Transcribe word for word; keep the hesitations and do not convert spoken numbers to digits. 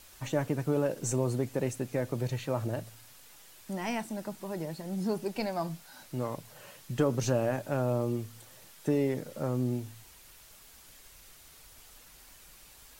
Máš nějaký takovýhle zlozvyk, který jsi teďka jako vyřešila hned? Ne, já jsem jako v pohodě, žádný zlozvyky nemám. No, dobře. Um, ty... Um,